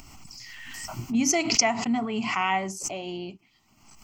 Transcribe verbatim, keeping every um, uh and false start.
Music definitely has a